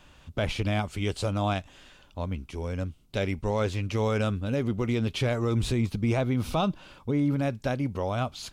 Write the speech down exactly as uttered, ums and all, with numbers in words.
bashing out for you tonight. I'm enjoying them. Daddy Bry's enjoying them, and everybody in the chat room seems to be having fun. We even had Daddy Bry up